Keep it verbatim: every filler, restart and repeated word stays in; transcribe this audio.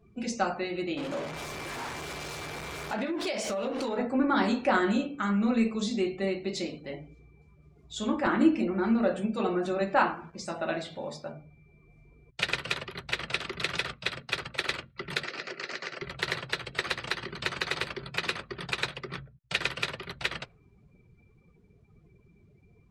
che state vedendo. Abbiamo chiesto all'autore come mai i cani hanno le cosiddette pecette. Sono cani che non hanno raggiunto la maggiore età, è stata la risposta.